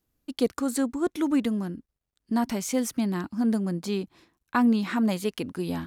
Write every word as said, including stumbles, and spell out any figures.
जेकेटखौ जोबोद लुबैदोंमोन, नाथाय सेल्समेनआ होनदोंमोन दि आंनि हामनाय जेकेट गैया।